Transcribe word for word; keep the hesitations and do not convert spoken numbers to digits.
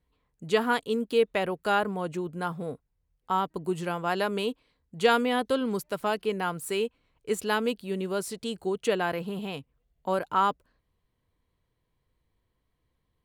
جہاں ان کے پیروکار موجود نہ ہوں آپ گوجرانوالہ میں جامعۃ المصطفٰی کے نام سے اسلامک یونیورسٹی کو چلا رہے ہیں اور آپ